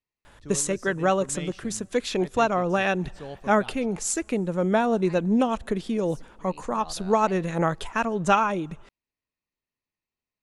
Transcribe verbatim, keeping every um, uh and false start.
The sacred relics of the crucifixion fled our land. Our king sickened of a malady that naught could heal. Our crops rotted and our cattle died.